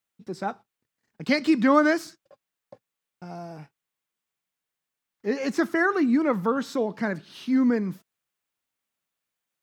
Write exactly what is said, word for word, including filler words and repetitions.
keep this up. I can't keep doing this. Uh, it, it's a fairly universal kind of human